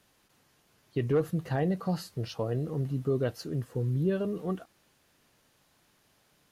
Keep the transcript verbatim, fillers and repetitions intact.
Wir dürfen keine Kosten scheuen, um die Bürger zu informieren und